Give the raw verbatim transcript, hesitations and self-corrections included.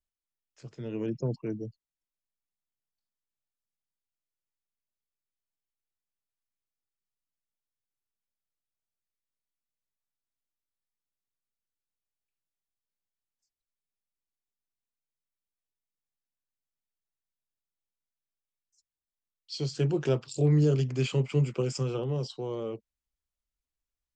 Certaines rivalités entre les deux. Ça serait beau que la première Ligue des Champions du Paris Saint-Germain soit